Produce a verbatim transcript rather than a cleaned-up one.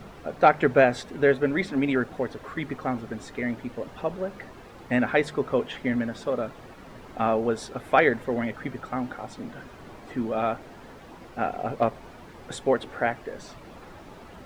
Uh, Doctor Best, there's been recent media reports of creepy clowns have been scaring people in public, and a high school coach here in Minnesota uh, was uh, fired for wearing a creepy clown costume to, to uh, uh, a, a sports practice.